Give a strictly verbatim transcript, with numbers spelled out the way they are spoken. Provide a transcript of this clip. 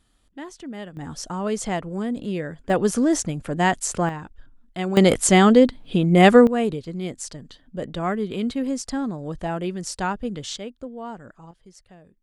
Master Meadow Mouse always had one ear that was listening for that slap, and when it sounded, he never waited an instant, but darted into his tunnel without even stopping to shake the water off his coat.